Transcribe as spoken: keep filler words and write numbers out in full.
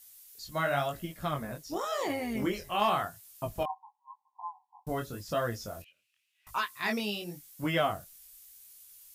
Smart Alecky comments. What? We are a f- Unfortunately, sorry, Sasha. I, I mean... We are.